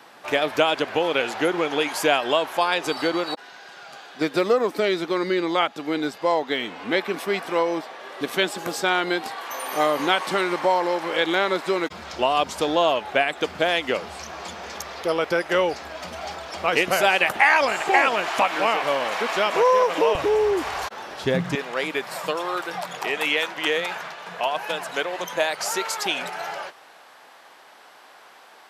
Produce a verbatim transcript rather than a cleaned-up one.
Cavs dodge a bullet as Goodwin leaks out. Love finds him. Goodwin. The, the little things are going to mean a lot to win this ball game. Making free throws, defensive assignments, uh, not turning the ball over. Atlanta's doing it. Lobs to Love. Back to Pangos. Gotta let that go. Nice inside pass. To Allen. Four. Allen thunders wow. it home. Good job by Kevin Love. Woo. Checked in, rated third in the N B A. Offense, middle of the pack, sixteenth.